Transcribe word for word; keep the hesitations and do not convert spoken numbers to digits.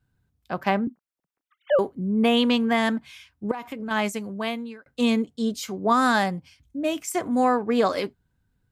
Okay. So naming them, recognizing when you're in each one makes it more real. It